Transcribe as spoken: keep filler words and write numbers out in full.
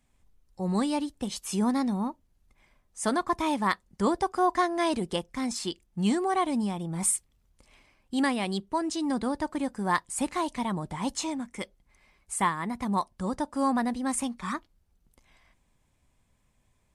思いやりって必要なの？その答えは道徳を考える月刊誌ニューモラルにあります。今や日本人の道徳力は世界からも大注目。さあ、あなたも道徳を学びませんか？